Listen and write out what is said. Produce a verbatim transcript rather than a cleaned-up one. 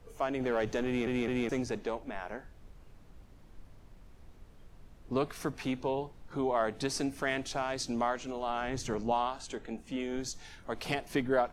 finding their identity in things that don't matter. Look for people who are disenfranchised and marginalized or lost or confused or can't figure out